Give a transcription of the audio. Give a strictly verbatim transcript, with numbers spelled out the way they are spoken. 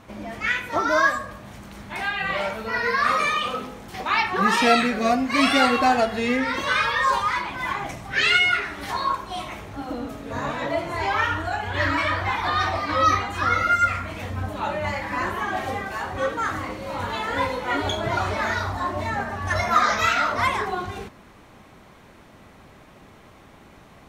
Đi xem đi con, đi theo người ta làm gì?